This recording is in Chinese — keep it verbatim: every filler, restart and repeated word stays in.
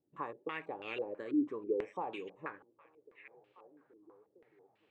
派发展而来的一种油画流派。